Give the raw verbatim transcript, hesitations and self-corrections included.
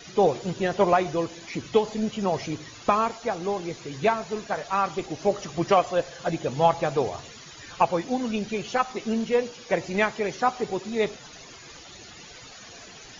Tor, închinător la idol și toți mincinoșii, partea lor este iazul care arde cu foc și cu pucioasă, adică moartea a doua. Apoi unul din cei șapte îngeri care ținea cele șapte potire